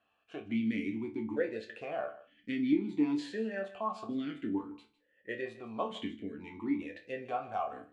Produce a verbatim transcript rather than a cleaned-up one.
should be made with the greatest care and used as soon as possible afterwards. It is the most important ingredient in gunpowder.